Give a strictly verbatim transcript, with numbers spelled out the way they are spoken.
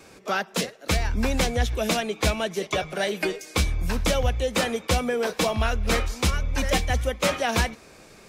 pate. Mina nyash kwa hewa ni kama jet ya private. Vutia wateja ni kama wekwa magnet. Itatachwa teja hadi